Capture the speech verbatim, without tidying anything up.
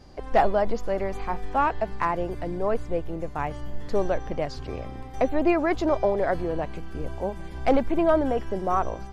that legislators have thought of adding a noise-making device to alert pedestrians. If you're the original owner of your electric vehicle, and depending on the makes and models,